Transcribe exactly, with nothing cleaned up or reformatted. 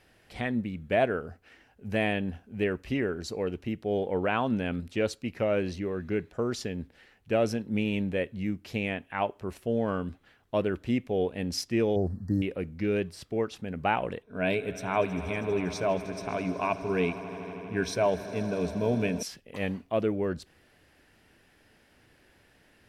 can be better than their peers or the people around them. Just because you're a good person doesn't mean that you can't outperform other people and still be a good sportsman about it, right? It's how you handle yourself. It's how you operate yourself in those moments. In other words,